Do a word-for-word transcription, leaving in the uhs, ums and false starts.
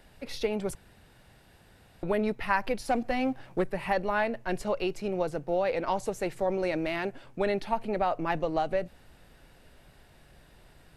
Exchange was when you package something with the headline "Until eighteen was a boy" and also say formerly a man, when in talking about my beloved,